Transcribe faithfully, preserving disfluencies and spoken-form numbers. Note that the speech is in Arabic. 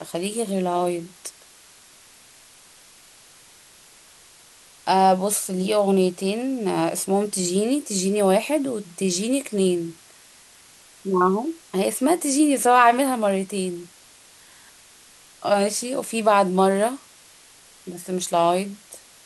خليكي غير العوايد. آه بص، ليه اغنيتين آه اسمهم تجيني تجيني واحد وتجيني اتنين. معاهم هي اسمها تجيني سواء عاملها مرتين. آه، ماشي. وفي بعد مرة بس مش العوايد.